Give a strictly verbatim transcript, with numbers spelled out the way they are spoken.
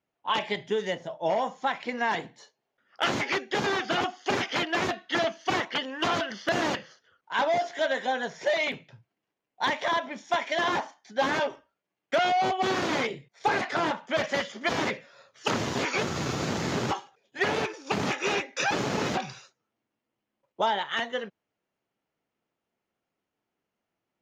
I could do this all fucking night. I could do this all fucking night, you fucking nonsense! I was gonna go to sleep. I can't be fucking asked now. Go away! Fuck off, British me! Fuck off! You fucking cunt! Well, I'm gonna